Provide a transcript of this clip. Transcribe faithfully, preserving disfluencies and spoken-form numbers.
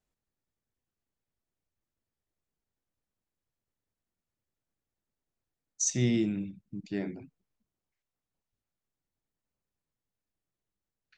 Sí, entiendo.